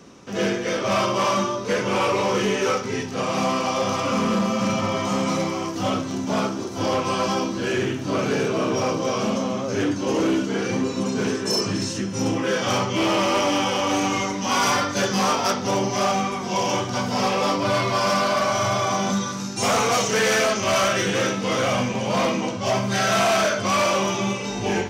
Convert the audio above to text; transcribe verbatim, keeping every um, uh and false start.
El que daba, que no lo iba a quitar. Patu, patu, kola, ei parela lava, el golpe, el polisi pure ama. Mate mala toma, mota fala bala. Fala bea mari, el amo, amo, come ai pau.